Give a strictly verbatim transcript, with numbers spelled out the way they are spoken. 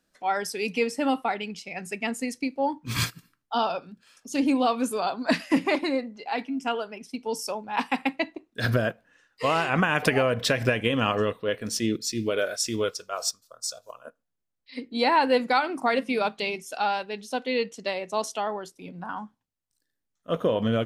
bar, so it gives him a fighting chance against these people. um, so he loves them. And I can tell it makes people so mad. I bet. Well, I, I might have to go and check that game out real quick and see see what uh, see what it's about. Some fun stuff on it. Yeah, they've gotten quite a few updates. Uh, they just updated today. It's all Star Wars themed now. Oh, cool. Maybe I'll